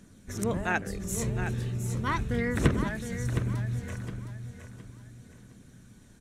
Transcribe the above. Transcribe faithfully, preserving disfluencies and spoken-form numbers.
Volt batteries. So that there's, so that there's